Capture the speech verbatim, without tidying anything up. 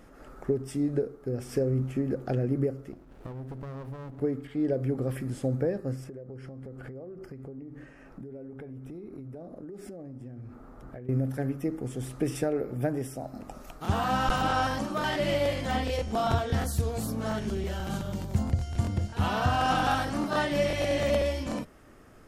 Clotilde de la servitude à la liberté. Auparavant, coécrit la biographie de son père, célèbre chanteur créole très connu de la localité et dans l'océan Indien. Elle est notre invitée pour ce spécial vingt décembre.